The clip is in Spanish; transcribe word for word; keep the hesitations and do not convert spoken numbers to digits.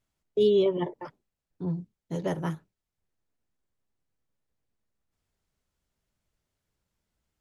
Sí, es verdad. Mm, es verdad.